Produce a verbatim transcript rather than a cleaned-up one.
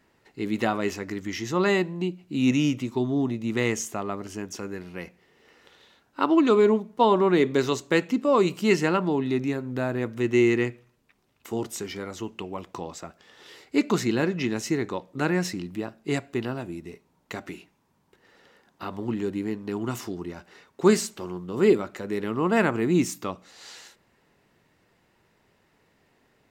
Evitava i sacrifici solenni, i riti comuni di Vesta alla presenza del re. Amulio per un po' non ebbe sospetti, poi chiese alla moglie di andare a vedere. Forse c'era sotto qualcosa. E così la regina si recò da Rea Silvia e appena la vide capì. Amulio divenne una furia. Questo non doveva accadere, non era previsto.